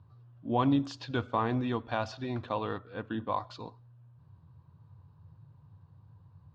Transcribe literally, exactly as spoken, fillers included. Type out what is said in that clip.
One needs to define the opacity and color of every voxel.